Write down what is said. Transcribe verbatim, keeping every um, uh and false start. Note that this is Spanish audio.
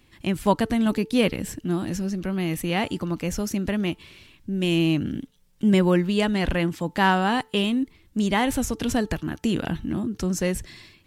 enfócate en lo que quieres, ¿no? Eso siempre me decía y como que eso siempre me, me, me volvía, me reenfocaba en mirar esas otras alternativas, ¿no? Entonces,